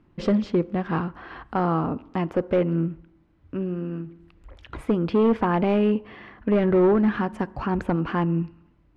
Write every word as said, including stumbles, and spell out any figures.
relationship นะคะเอ่ออาจจะเป็นอืมสิ่งที่ฟ้าได้เรียนรู้นะคะจากความสัมพันธ์